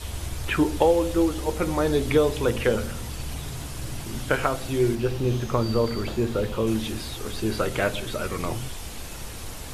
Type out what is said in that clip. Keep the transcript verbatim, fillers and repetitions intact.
to all those open-minded girls like her, perhaps you just need to consult or see a psychologist or see a psychiatrist, I don't know.